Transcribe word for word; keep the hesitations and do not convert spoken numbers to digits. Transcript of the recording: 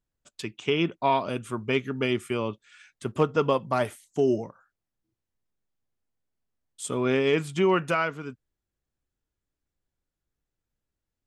to Cade Otton for Baker Mayfield to put them up by four. So it's do or die for the